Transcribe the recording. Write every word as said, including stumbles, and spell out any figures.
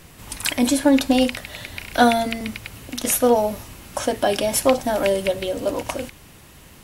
I just wanted to make um, this little clip, I guess. Well, it's not really going to be a little clip.